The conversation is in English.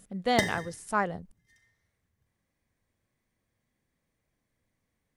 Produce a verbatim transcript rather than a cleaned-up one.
And then I was silent.